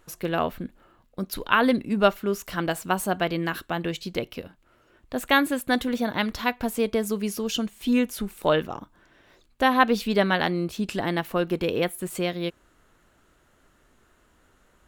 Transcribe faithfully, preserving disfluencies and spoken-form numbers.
gelaufen und zu allem Überfluss kam das Wasser bei den Nachbarn durch die Decke. Das Ganze ist natürlich an einem Tag passiert, der sowieso schon viel zu voll war. Da habe ich wieder mal an den Titel einer Folge der Ärzte-Serie